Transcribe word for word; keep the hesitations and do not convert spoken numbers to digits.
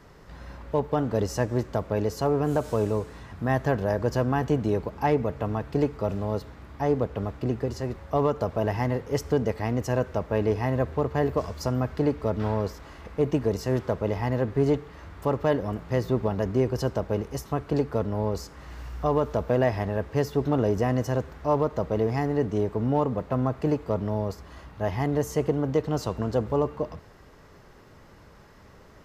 Open गरिसकेपछि तपाईले सबैभन्दा पहिलो मेथड रहेको छ माथि दिएको आई बटनमा क्लिक गर्नुहोस्। आई बटनमा क्लिक गरिसके अब तपाईलाई यहाँनिर यस्तो देखाइनेछ र तपाईले यहाँनिर प्रोफाइलको अप्सनमा क्लिक गर्नुहोस्। यति गरिसकेपछि तपाईले यहाँनिर भिजिट प्रोफाइल अन फेसबुक भनेर दिएको छ, तपाईले यसमा क्लिक गर्नुहोस्। अब तपाईलाई यहाँनिर फेसबुकमा लैजानेछ र अब तपाईले यहाँनिर दिएको मोर बटनमा क्लिक गर्नुहोस् र यहाँनिर सेकेन्डमा देख्न सक्नुहुन्छ ब्लकको